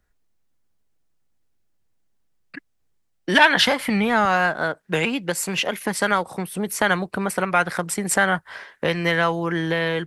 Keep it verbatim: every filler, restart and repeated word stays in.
لا انا شايف ان هي آه، بعيد، بس مش ألف سنة او خمسمائة سنة، ممكن مثلا بعد خمسين سنة. ان لو ال-